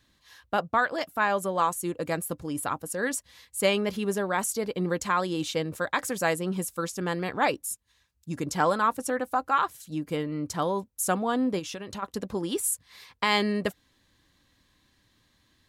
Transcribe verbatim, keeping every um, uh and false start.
But Bartlett files a lawsuit against the police officers, saying that he was arrested in retaliation for exercising his First Amendment rights. You can tell an officer to fuck off. You can tell someone they shouldn't talk to the police. And the